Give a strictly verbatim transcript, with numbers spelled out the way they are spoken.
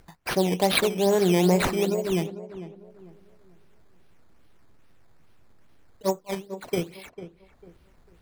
Como tá chegando, não mexe no neném. Não pode não ser.